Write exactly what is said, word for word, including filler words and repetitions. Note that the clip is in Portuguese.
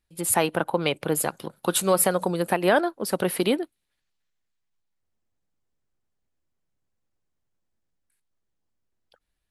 de sair pra comer, por exemplo? Continua sendo comida italiana, o seu preferido?